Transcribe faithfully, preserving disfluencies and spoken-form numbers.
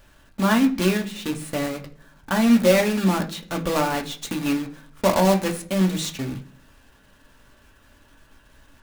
"My dear," she said, "I am very much obliged to you for all this industry.